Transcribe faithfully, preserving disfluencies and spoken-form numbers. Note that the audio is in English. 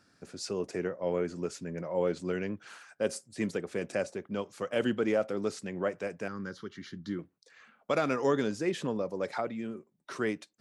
a facilitator, always listening and always learning. That seems like a fantastic note for everybody out there listening. Write that down. That's what you should do. But on an organizational level, like how do you create